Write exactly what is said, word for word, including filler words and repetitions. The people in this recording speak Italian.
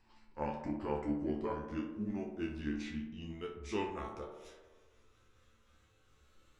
ha toccato quota anche uno virgola dieci in giornata.